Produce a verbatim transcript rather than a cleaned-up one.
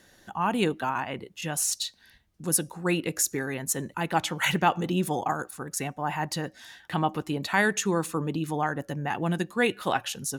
audio guide just was a great experience. And I got to write about medieval art, for example. I had to come up with the entire tour for medieval art at the Met, one of the great collections of